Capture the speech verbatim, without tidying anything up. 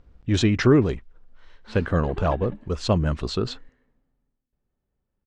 "You see truly," said Colonel Talbot with some emphasis.